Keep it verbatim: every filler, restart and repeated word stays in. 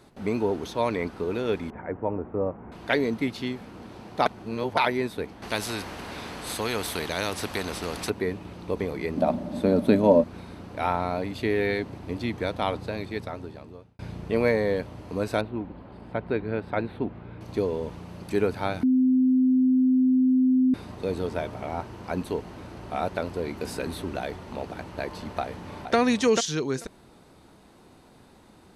民国五十二年隔热里台风的时候，甘源地区大都大淹水，但是所有水来到这边的时候，这边都没有淹到，所以最后啊，一些年纪比较大的这样一些长者想说，因为我们杉树，它这棵杉树就觉得它，所以说才把它安坐，把它当做一个神树来膜拜来祭拜。当地旧时为